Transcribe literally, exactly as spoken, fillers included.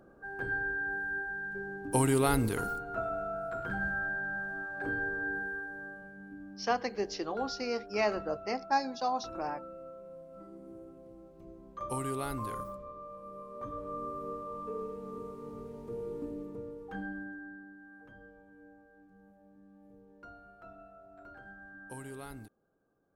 Audiolander. Zat ik dit zien onzeer, jij dat net bij uw afspraak. Audiolander. Audiolander.